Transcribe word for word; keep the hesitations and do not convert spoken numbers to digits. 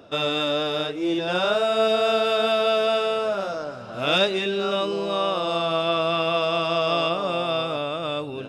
إله إلا الله